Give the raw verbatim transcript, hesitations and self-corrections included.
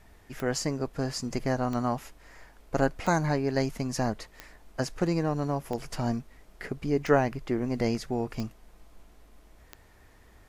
for a single person to get on and off, but I'd plan how you lay things out, as putting it on and off all the time could be a drag during a day's walking.